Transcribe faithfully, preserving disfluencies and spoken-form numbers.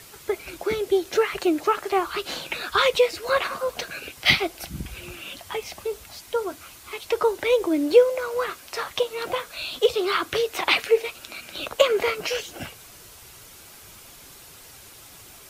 Queen bee, dragon, crocodile, hyena. I just want to hold the pets. Ice cream store, hatch the gold penguin. You know what I'm talking about. Eating out pizza every day. Inventors.